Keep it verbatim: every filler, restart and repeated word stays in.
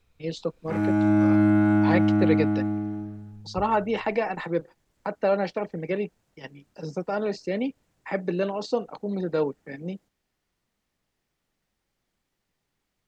ايه ستوك ماركت، حاجات كتيره جدا. بصراحه دي حاجه انا حاببها، حتى لو انا هشتغل في مجالي يعني از داتا اناليست يعني. احب ان انا اصلا اكون متداول، فاهمني.